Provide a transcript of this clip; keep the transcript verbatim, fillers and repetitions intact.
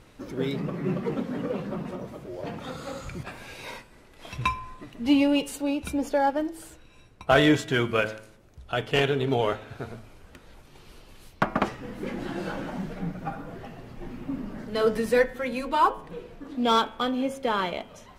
Three or four. Do you eat sweets, Mister Evans? I used to, but I can't anymore. No dessert for you, Bob? Not on his diet.